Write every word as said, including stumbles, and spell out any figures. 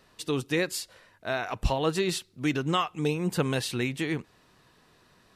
those dates. Uh, apologies, we did not mean to mislead you.